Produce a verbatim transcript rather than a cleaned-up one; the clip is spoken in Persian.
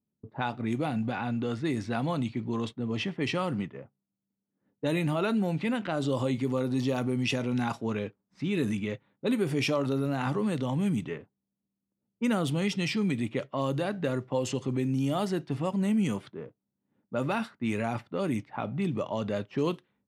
تقریباً به اندازه زمانی که گرسنه باشه فشار میده. در این حالت ممکنه غذاهایی که وارد جعبه میشه رو نخوره، سیر دیگه، ولی به فشار دادن اهرم ادامه میده. این آزمایش نشون میده که عادت در پاسخ به نیاز اتفاق نمیفته و وقتی رفتاری تبدیل به عادت شد